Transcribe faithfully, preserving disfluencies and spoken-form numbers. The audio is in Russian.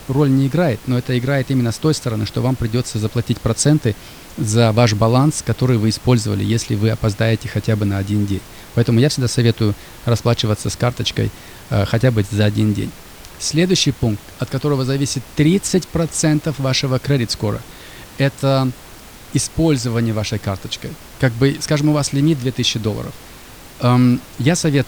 роль не играет, но это играет именно с той стороны, что вам придется заплатить проценты за ваш баланс, который вы использовали, если вы опоздаете хотя бы на один день. Поэтому я всегда советую расплачиваться с карточкой э, хотя бы за один день. Следующий пункт, от которого зависит тридцать процентов вашего кредит-скора, это использование вашей карточкой. Как бы, скажем, у вас лимит две тысячи долларов. Эм, я советую